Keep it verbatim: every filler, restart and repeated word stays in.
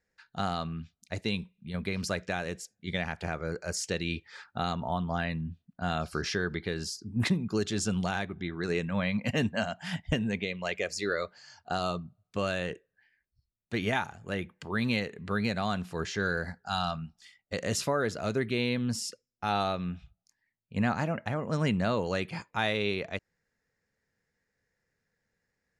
Um, I think, you know, games like that, it's, you're going to have to have a, a steady um, online uh, for sure, because glitches and lag would be really annoying in, uh, in the game like F-Zero. Uh, but, but yeah, like bring it, bring it on for sure. Um, as far as other games, um, you know, I don't, I don't really know. Like I, I